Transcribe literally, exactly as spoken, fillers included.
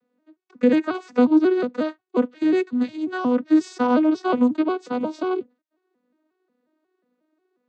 پھر ایک ہفتہ گزر جاتا ہے اور پھر ایک مہینہ اور پھر سال اور سالوں کے بعد سالوں سال